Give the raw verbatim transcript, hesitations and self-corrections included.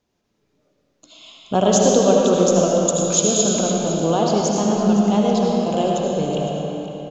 La resta d'obertures de la construcció són rectangulars i estan emmarcades amb carreus de pedra.